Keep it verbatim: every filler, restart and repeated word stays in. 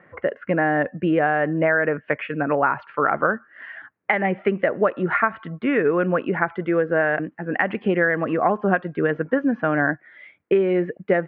that's going to be a narrative fiction that'll last forever. And I think that what you have to do and what you have to do as a as an educator and what you also have to do as a business owner is develop